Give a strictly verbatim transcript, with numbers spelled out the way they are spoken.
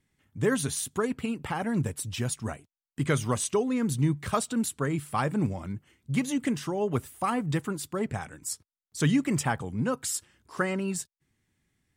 There's a spray paint pattern that's just right. Because Rust-Oleum's new Custom Spray five in one gives you control with five different spray patterns. So you can tackle nooks, crannies,